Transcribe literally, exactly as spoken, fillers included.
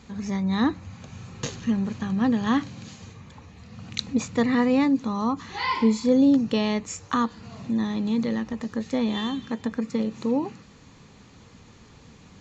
Kerjanya yang pertama adalah Mister Haryanto usually gets up. Nah, ini adalah kata kerja ya. Kata kerja itu